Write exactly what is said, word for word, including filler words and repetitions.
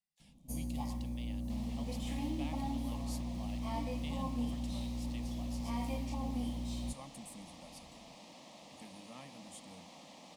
Weakens demand, helps bring back into line supply, and over time stabilizes. So I'm confused about something. Because as I understood,